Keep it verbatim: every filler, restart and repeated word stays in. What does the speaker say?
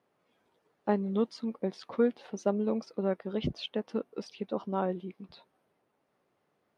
Eine Nutzung als Kult-, Versammlungs- oder Gerichtsstätte ist jedoch naheliegend.